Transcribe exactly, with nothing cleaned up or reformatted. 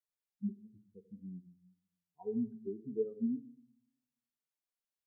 mit entsprechenden Raum getreten werden muss.